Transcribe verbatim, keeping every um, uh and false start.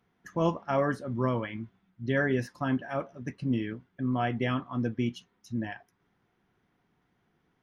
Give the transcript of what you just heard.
twelve hours of rowing, Darius climbed out of the canoe and lied down on the beach to nap.